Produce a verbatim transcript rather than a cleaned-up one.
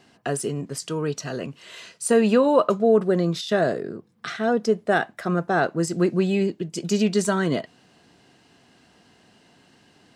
as in the storytelling. So your award-winning show, how did that come about? Was it, were you, did you design it?